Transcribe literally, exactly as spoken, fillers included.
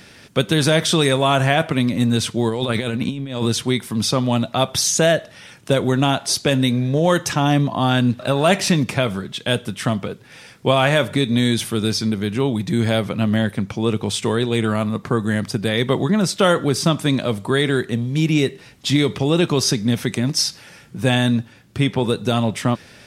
But there's actually a lot happening in this world. I got an email this week from someone upset that we're not spending more time on election coverage at the Trumpet. Well, I have good news for this individual. We do have an American political story later on in the program today, but we're going to start with something of greater immediate geopolitical significance than people that Donald Trump